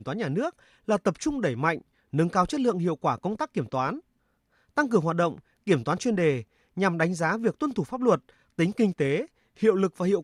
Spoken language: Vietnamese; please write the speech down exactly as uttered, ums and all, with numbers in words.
toán nhà nước là tập trung đẩy mạnh, nâng cao chất lượng hiệu quả công tác kiểm toán, tăng cường hoạt động kiểm toán chuyên đề nhằm đánh giá việc tuân thủ pháp luật, tính kinh tế, hiệu lực và hiệu